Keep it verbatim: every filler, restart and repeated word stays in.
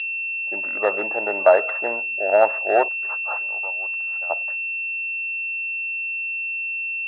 sind die überwinternden Weibchen orange-rot bis zinnnoberrot gefärbt.